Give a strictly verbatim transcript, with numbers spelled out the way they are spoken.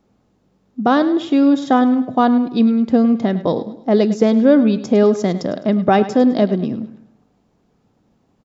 Ban Siew San Kuan Im Tng Temple Alexandra Retail Centre and Brighton Avenue